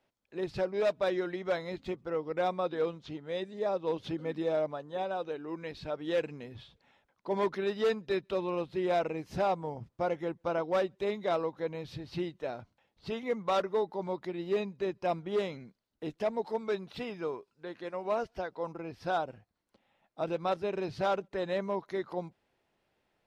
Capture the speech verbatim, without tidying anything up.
Les saluda Payo Oliva en este programa de once y media a doce y media de la mañana, de lunes a viernes. Como creyentes todos los días rezamos para que el Paraguay tenga lo que necesita. Sin embargo, como creyentes también estamos convencidos de que no basta con rezar. Además de rezar, tenemos que